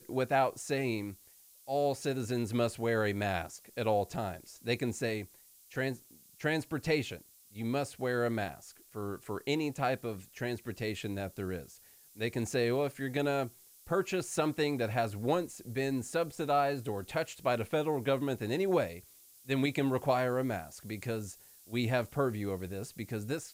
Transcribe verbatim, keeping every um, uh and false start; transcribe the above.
without saying all citizens must wear a mask at all times. They can say trans transportation, you must wear a mask for, for any type of transportation that there is. They can say, well, if you're going to purchase something that has once been subsidized or touched by the federal government in any way, then we can require a mask because we have purview over this, because this